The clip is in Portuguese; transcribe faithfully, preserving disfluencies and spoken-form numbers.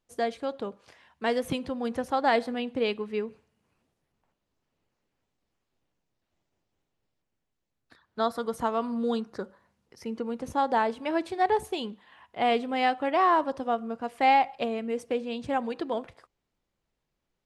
cidade que eu tô. Mas eu sinto muita saudade do meu emprego, viu? Nossa, eu gostava muito. Eu sinto muita saudade. Minha rotina era assim: é, de manhã eu acordava, tomava meu café, é, meu expediente era muito bom, porque